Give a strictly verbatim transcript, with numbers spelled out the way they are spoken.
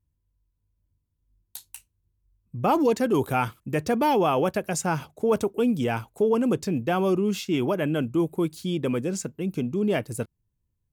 Babu wata doka da ta ba wa wata ƙasa ko wata ƙungiya ko wani mutum damar rushe waɗannan dokoki da Majalisar Ɗinkin Duniya ta zartar.